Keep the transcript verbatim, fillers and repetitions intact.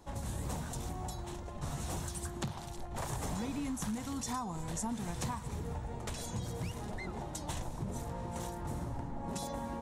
Radiant's middle tower is under attack.